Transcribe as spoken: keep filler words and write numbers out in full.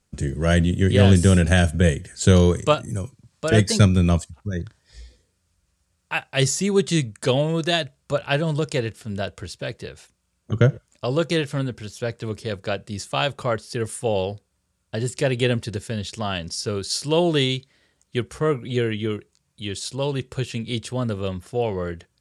to, right? You're, yes. you're only doing it half baked. So, but, you know, but take something off your plate. I, I see what you're going with that, but I don't look at it from that perspective. Okay. I'll look at it from the perspective, okay, I've got these five carts that are full. I just got to get them to the finish line. So slowly, you're, per, you're, you're, you're slowly pushing each one of them forward